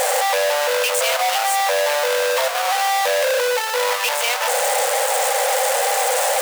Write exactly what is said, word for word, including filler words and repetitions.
Examples. Examples.